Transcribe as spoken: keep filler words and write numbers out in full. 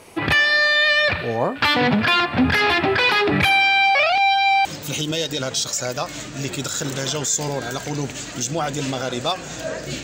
or في الحمايه ديال هذا الشخص هذا اللي كيدخل البهجه والسرور على قلوب مجموعه ديال المغاربه.